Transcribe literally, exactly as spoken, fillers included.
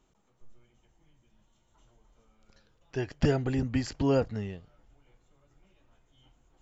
так там блин бесплатные